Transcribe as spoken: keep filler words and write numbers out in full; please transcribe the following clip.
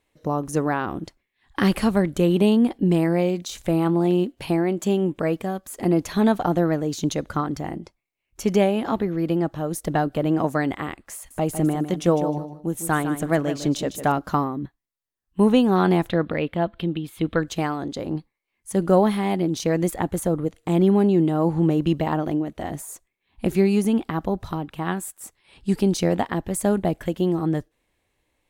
blogs around. I cover dating, marriage, family, parenting, breakups, and a ton of other relationship content. Today, I'll be reading a post about getting over an ex by, by Samantha, Samantha Joel, Joel with science of relationships dot com. Moving on after a breakup can be super challenging, so go ahead and share this episode with anyone you know who may be battling with this. If you're using Apple Podcasts, you can share the episode by clicking on the